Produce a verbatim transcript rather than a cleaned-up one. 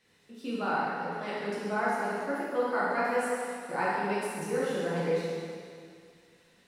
Q Bar. The plant protein bars are the perfect low-carb breakfast. Your I Q Mix Zero Sugar Hydration.